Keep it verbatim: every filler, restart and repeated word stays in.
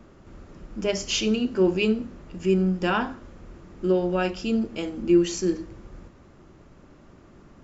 Dhershini Govin Winodan Loh Wai Kiew and Liu Si